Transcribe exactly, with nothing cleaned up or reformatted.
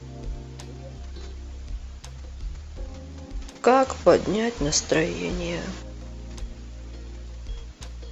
как поднять настроение